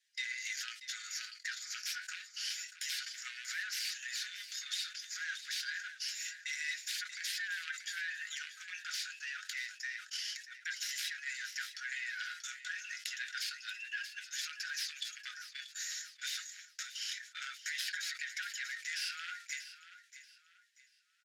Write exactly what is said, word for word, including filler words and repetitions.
puisque c'est quelqu'un qui avait déjà